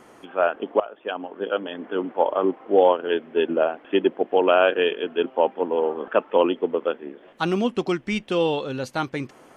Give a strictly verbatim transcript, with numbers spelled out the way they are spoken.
E qua siamo veramente un po' al cuore della fede popolare e del popolo cattolico bavarese. Hanno molto colpito la stampa internazionale